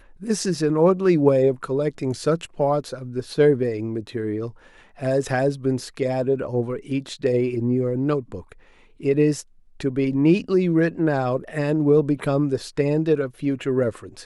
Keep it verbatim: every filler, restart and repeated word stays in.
This is an orderly way of collecting such parts of the surveying material as has been scattered over each day in your notebook. It is to be neatly written out and will become the standard of future reference.